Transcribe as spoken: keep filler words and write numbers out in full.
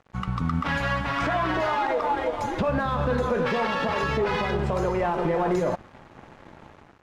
Some boy, turn off the little jump and thing and sound that we are playing. What do you?